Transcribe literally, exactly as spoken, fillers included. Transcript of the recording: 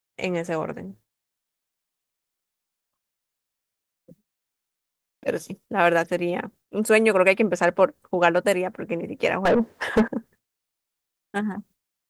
en ese orden. Pero sí, la verdad sería un sueño. Creo que hay que empezar por jugar lotería porque ni siquiera juego. Ajá.